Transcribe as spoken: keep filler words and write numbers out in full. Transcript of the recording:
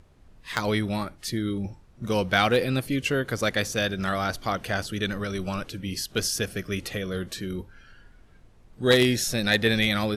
how we want to go about it in the future. Because like I said in our last podcast, we didn't really want it to be specifically tailored to race and identity and all